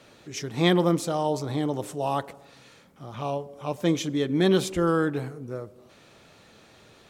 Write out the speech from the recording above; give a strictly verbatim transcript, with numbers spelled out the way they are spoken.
should handle themselves and handle the flock, uh, how, how things should be administered, the